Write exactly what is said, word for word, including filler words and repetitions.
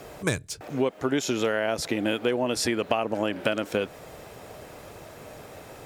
Mint. What producers are asking, they want to see the bottom line benefit